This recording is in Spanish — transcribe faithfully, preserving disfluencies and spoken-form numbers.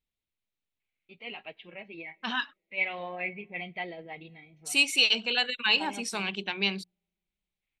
Y te la apachurras y ya. Ajá. Pero es diferente a las de harina, eso. Sí, sí, es que las de maíz Son así son aquí opciones. también.